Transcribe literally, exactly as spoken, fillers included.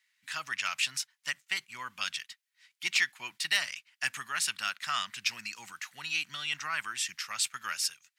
Coverage options that fit your budget. Get your quote today at Progressive dot com to join the over twenty-eight million drivers who trust Progressive.